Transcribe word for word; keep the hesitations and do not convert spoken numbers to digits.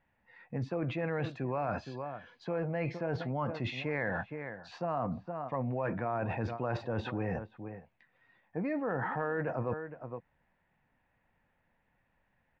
and so generous to us. So it makes us want to share some from what God has blessed us with. Have you ever heard of a